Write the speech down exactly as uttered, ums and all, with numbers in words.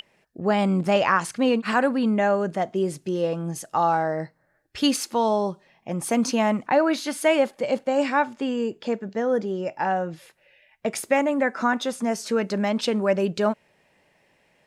when they ask me, how do we know that these beings are peaceful and sentient? I always just say if if they have the capability of expanding their consciousness to a dimension where they don't